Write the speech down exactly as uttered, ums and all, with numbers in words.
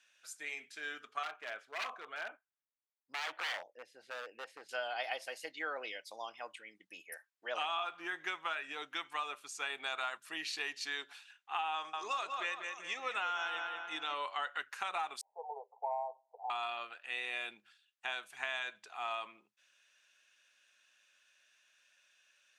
Epstein to the podcast. Welcome, man. Michael, this is a this is a, as I said to you earlier, it's a long held dream to be here. Really. Uh, you're a good, you're a good brother for saying that. I appreciate you. Um, um, look, look, man, look, you and I, you know, are, are cut out of similar cloth, um, and have had um,